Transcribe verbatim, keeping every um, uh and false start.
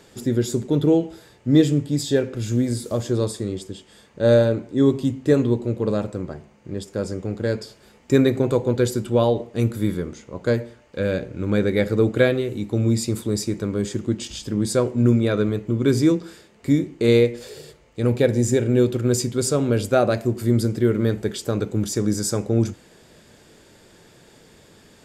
combustíveis sob controle, mesmo que isso gere prejuízo aos seus acionistas. Eu aqui tendo a concordar também, neste caso em concreto, tendo em conta o contexto atual em que vivemos, ok? No meio da guerra da Ucrânia e como isso influencia também os circuitos de distribuição, nomeadamente no Brasil, que é, eu não quero dizer neutro na situação, mas dado aquilo que vimos anteriormente da questão da comercialização com os